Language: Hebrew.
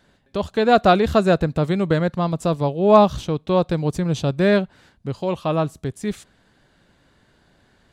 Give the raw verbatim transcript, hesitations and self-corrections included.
תוך כדי התהליך הזה אתם תבינו באמת מה מצב הרוח שאותו אתם רוצים לשדר בכל חלל ספציפי.